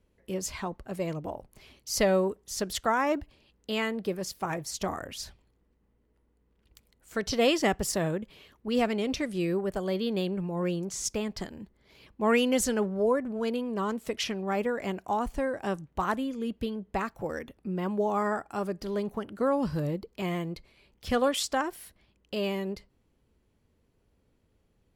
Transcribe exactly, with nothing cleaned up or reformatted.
is help available. So subscribe and give us five stars. For today's episode, we have an interview with a lady named Maureen Stanton. Maureen is an award-winning nonfiction writer and author of Body Leaping Backward, Memoir of a Delinquent Girlhood, and Killer Stuff, and